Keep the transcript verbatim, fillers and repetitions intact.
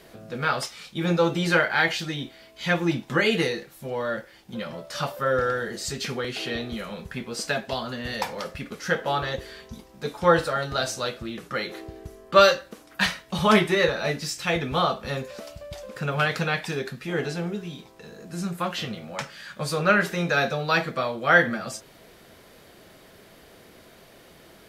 the mouse, even though these are actually heavily braided for, you know, tougher situation, you know, people step on it or people trip on it, the cords are less likely to break. But all I did, I just tied them up, and kind of when I connect to the computer, it doesn't really, it doesn't function anymore. Also, another thing that I don't like about wired mouse,